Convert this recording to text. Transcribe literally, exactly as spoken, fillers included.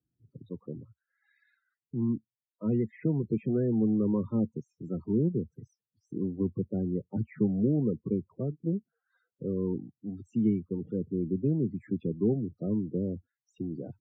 зокрема. А якщо ми починаємо намагатися заглибитись в питання, а чому, наприклад, в цієї конкретної людини відчуття дому там, де сім'я?